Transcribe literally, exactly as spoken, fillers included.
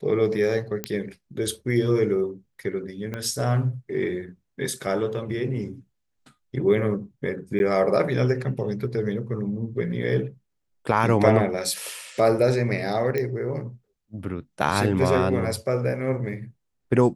todos los días en cualquier descuido de lo que los niños no están, eh, escalo también y, y bueno, eh, la verdad, al final del campamento termino con un muy buen nivel y Claro, pana, mano. la espalda se me abre, weón. Brutal, Siempre salgo con una mano. espalda enorme. Pero